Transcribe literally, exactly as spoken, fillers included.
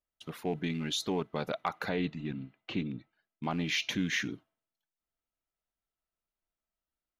before being restored by the Akkadian king Manishtushu.